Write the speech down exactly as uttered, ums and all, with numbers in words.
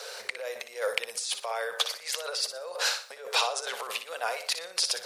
a good idea or get inspired, please let us know. Leave a positive review in iTunes to